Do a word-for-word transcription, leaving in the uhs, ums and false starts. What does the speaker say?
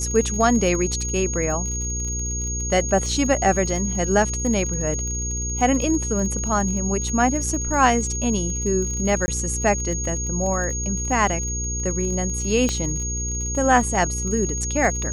reports, which one day reached Gabriel, that Bathsheba Everden had left the neighborhood, had an influence upon him which might have surprised any who never suspected that the more emphatic the renunciation, the less absolute its character.